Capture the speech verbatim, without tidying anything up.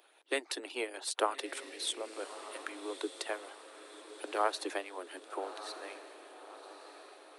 Linton here started from his slumber in bewildered terror, and asked if anyone had called his name.